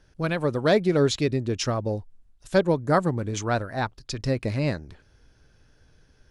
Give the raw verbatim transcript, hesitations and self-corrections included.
Whenever the regulars get into trouble, the federal government is rather apt to take a hand.